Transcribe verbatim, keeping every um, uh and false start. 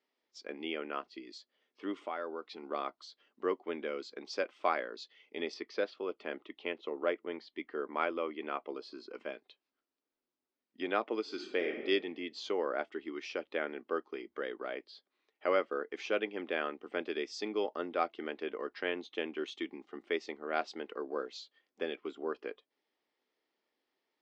and neo-Nazis, threw fireworks and rocks, broke windows, and set fires in a successful attempt to cancel right-wing speaker Milo Yiannopoulos' event. Yiannopoulos' fame did indeed soar after he was shut down in Berkeley, Bray writes. However, if shutting him down prevented a single undocumented or transgender student from facing harassment or worse, then it was worth it.